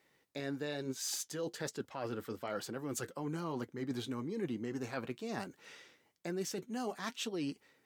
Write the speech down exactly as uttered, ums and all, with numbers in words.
and then still tested positive for the virus. And everyone's like, oh no, like maybe there's no immunity. Maybe they have it again. And they said, no, actually,